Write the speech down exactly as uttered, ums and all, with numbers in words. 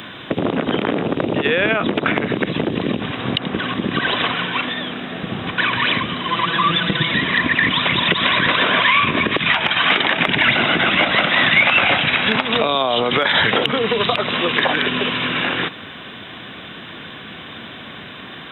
Yeah. Oh, my bad.